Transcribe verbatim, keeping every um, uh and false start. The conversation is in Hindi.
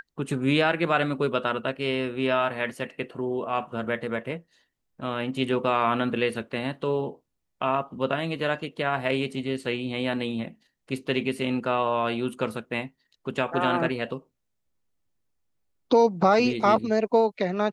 कुछ वीआर के बारे में कोई बता रहा था कि वीआर हेडसेट के थ्रू आप घर बैठे बैठे अ, इन चीज़ों का आनंद ले सकते हैं। तो आप बताएंगे जरा कि क्या है, ये चीज़ें सही हैं या नहीं है, किस तरीके से इनका यूज़ कर सकते हैं, कुछ आपको हाँ, जानकारी है तो। तो भाई जी जी आप जी। मेरे को कहना